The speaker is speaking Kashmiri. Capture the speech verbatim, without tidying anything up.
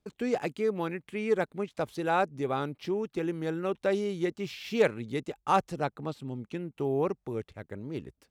تُہۍ اَکہِ مانیٹری رقمٕچ تفصیلات دِوان چھِو، تیٚلہِ مِلنَو تۄہہِ ییٚتہِ شیئر ییٚتہِ اتھ رقمَس مُمکِن طور پٲٹھۍ ہٮ۪کَن میلِتھ۔